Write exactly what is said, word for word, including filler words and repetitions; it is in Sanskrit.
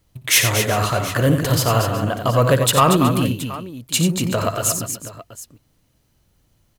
क्षायाः ग्रन्थसारं न अवगच्छामि इति चिन्तितः अस्मि।